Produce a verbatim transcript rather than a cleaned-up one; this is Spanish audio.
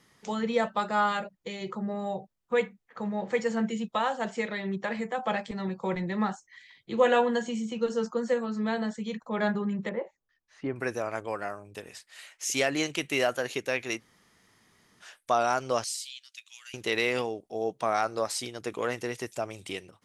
podría pagar eh, como, fe- como fechas anticipadas al cierre de mi tarjeta para que no me cobren de más. Igual aún así, si sigo esos consejos, me van a seguir cobrando un interés. Siempre te van a cobrar un interés. Si alguien que te da tarjeta de crédito pagando así no te cobra interés o, o pagando así no te cobra interés, te está mintiendo.